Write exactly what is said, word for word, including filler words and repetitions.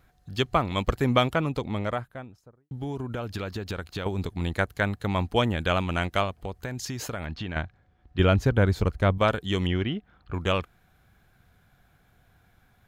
Jepang mempertimbangkan untuk mengerahkan seribu rudal jelajah jarak jauh untuk meningkatkan kemampuannya dalam menangkal potensi serangan Cina. Dilansir dari surat kabar Yomiuri, rudal